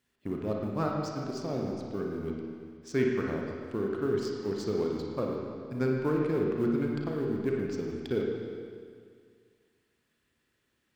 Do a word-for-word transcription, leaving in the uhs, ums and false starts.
He would let them lapse into silence for a moment, save perhaps for a curse or so at his putting, and then break out with an entirely different set of tips.